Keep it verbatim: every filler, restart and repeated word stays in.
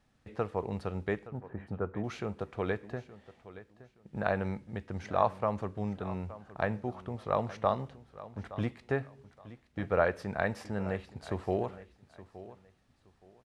vor unseren Betten zwischen der Dusche und der Toilette in einem mit dem Schlafraum verbundenen Einbuchtungsraum stand und blickte, wie bereits in einzelnen Nächten zuvor,